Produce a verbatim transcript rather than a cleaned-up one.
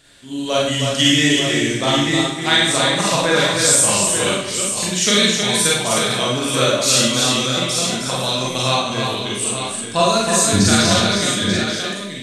ilgili ben bir aynı zamanda haber akışı sağlıyorum. Şimdi şöyle bir konsept var. Aranızda şeyini anlatayım. Kafanda daha net oluyorsun. Pazartesi ve çarşamba günleri